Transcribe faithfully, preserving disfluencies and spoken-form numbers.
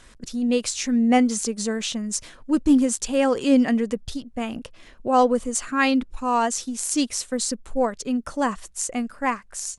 but he makes tremendous exertions, whipping his tail in under the peat bank, while with his hind paws he seeks for support in clefts and cracks.